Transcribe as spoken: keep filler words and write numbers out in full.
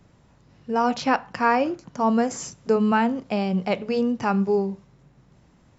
Lau Chiap Khai Thomas Dunman and Edwin Thumboo